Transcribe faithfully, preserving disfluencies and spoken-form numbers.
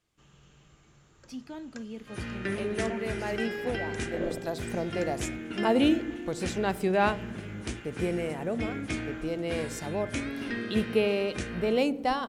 El nombre Madrid fuera de nuestras fronteras. Madrid, pues es una ciudad que tiene aroma, que tiene sabor y que deleita